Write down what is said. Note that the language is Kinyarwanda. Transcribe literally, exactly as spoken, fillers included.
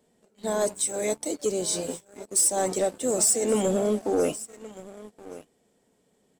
ntacyo yategereje mu gusangira byose n'umuhungu we.